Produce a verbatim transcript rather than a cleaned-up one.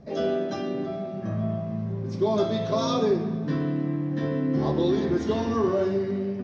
It's gonna be cloudy. I believe it's gonna rain.